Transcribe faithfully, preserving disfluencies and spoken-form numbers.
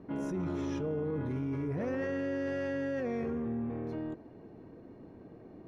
sich schon die Hände